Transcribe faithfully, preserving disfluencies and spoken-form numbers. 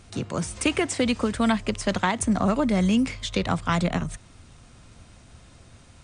G-Bus. Tickets für die Kulturnacht gibt es für dreizehn Euro. Der Link steht auf Radio R